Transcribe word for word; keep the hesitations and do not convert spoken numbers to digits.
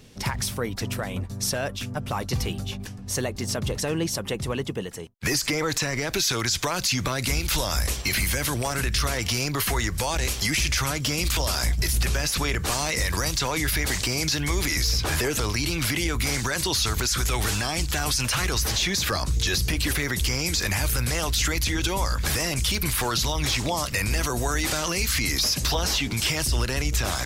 Tax-free to train. Search, apply to teach. Selected subjects only, subject to eligibility. This Gamertag episode is brought to you by Gamefly. If you've ever wanted to try a game before you bought it, you should try Gamefly. It's the best way to buy and rent all your favorite games and movies. They're the leading video game rental service with over nine thousand titles to choose from. Just pick your favorite games and have them mailed straight to your door. Then keep them for as long as you want and never worry about late fees. Plus, you can cancel at any time.